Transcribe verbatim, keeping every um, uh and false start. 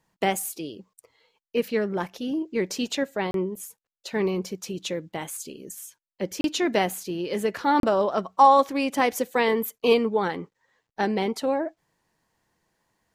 Bestie. If you're lucky, your teacher friends turn into teacher besties. A teacher bestie is a combo of all three types of friends in one. A mentor,